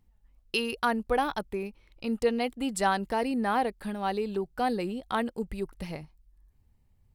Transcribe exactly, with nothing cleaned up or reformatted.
ਇਹ ਅਨਪੜ੍ਹਾਂ ਅਤੇ ਇੰਟਰਨੈੱਟ ਦੀ ਜਾਣਕਾਰੀ ਨਾ ਰੱਖਣ ਵਾਲੇ ਲੋਕਾਂ ਲਈ ਅਣ ਉਪਯੁਕਤ ਹੈ।